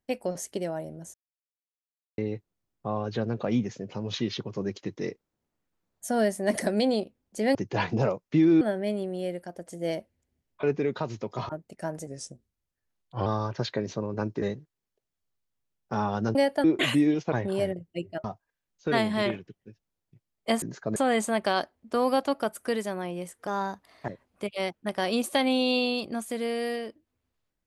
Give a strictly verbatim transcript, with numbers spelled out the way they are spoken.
結構好きではあります。ああ、じゃあなんかいいですね。楽しい仕事できてて。そうです。なんか目に、自分って言ったらいいんだろう。ビューの目に見える形で、されてる数とか。あって感じです。ああ、確かにその、なんてね、ああ、なんでやったらビューさ、はいはい。見えるのがいいかな。そういうのも見れはいはい。るってことです。え、ですかね。そうです。なんか動画とか作るじゃないですか。はい。で、なんかインスタに載せる